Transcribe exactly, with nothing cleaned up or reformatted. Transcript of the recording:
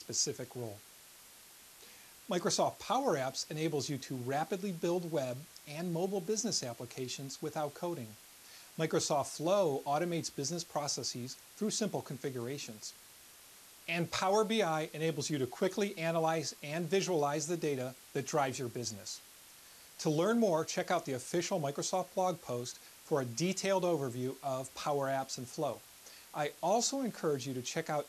specific role. Microsoft Power Apps enables you to rapidly build web and mobile business applications without coding. Microsoft Flow automates business processes through simple configurations. And Power B I enables you to quickly analyze and visualize the data that drives your business. To learn more, check out the official Microsoft blog post for a detailed overview of Power Apps and Flow. I also encourage you to check out